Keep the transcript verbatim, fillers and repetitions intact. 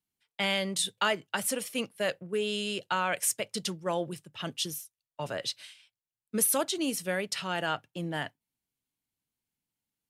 And I, I sort of think that we are expected to roll with the punches of it. Misogyny is very tied up in that